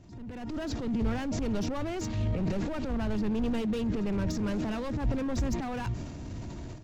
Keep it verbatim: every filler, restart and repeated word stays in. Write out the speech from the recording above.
Las temperaturas continuarán siendo suaves, entre cuatro grados de mínima y veinte de máxima. En Zaragoza tenemos a esta hora